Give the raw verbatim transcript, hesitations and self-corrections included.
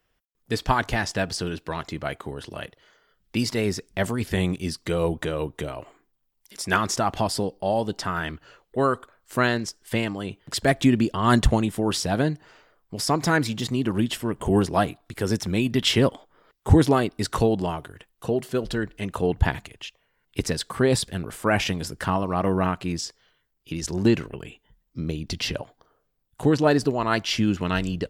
This podcast episode is brought to you by Coors Light. These days, everything is go, go, go. It's nonstop hustle all the time. Work, friends, family, expect you to be on twenty-four seven? Well, sometimes you just need to reach for a Coors Light because it's made to chill. Coors Light is cold lagered, cold filtered, and cold packaged. It's as crisp and refreshing as the Colorado Rockies. It is literally made to chill. Coors Light is the one I choose when I need to